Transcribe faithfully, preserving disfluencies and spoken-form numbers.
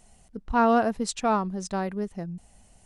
The power of his charm has died with him.